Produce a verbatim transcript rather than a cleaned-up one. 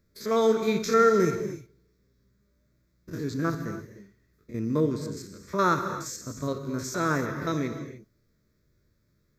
thrown eternally. There's nothing in Moses, the prophets, about the Messiah coming